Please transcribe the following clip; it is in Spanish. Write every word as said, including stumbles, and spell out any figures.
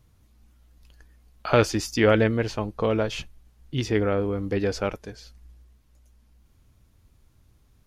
Asistió al Emerson College y se graduó en Bellas Artes.